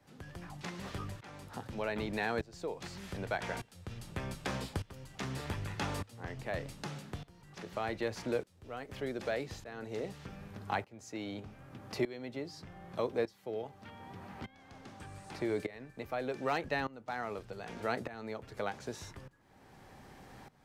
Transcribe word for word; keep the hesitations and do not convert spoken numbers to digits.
What I need now is a sauce in the background. Okay, so if I just look right through the base down here, I can see two images. Oh, there's four. Two again. And if I look right down the barrel of the lens, right down the optical axis,